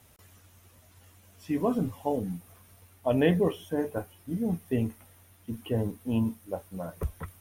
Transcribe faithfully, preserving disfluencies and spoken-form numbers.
She wasn't home; a neighbor said that he didn't think he came in last night.